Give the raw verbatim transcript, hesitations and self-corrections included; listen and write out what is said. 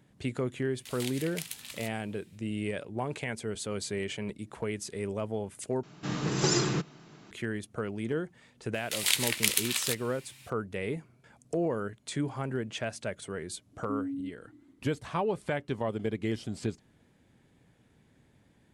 picocures per liter, and the Lung Cancer Association equates a level of four curies per liter to that of smoking eight cigarettes per day or two hundred chest x-rays per year. Just how effective are the mitigation systems?